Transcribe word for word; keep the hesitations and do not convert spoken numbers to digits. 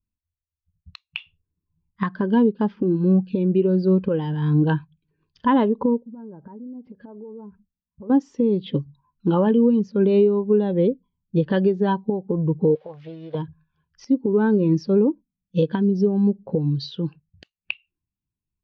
Akagabi kafuumuuka embiro z'otolabanga. Kalabika okuba nga kalina kye kagoba oba si ekyo nga waliwo ensolo ey'obulabe gye kagezaako okudduka okuviira, si kulwa ng'ensolo ekamiza omukka omusu.